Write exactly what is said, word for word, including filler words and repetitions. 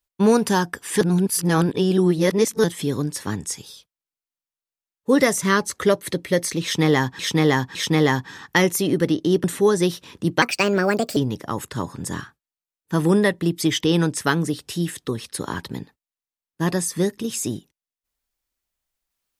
Montag, vierzehnten Eluja neunzehnhundertvierundzwanzig. Huldas Herz klopfte plötzlich schneller, schneller, schneller, als sie über die eben vor sich die Backsteinmauern der Klinik auftauchen sah. Verwundert blieb sie stehen und zwang sich tief durchzuatmen. War das wirklich sie?